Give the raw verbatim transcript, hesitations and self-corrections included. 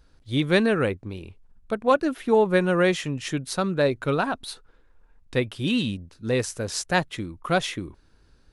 Ye venerate me, but what if your veneration should some day collapse? Take heed lest a statue crush you.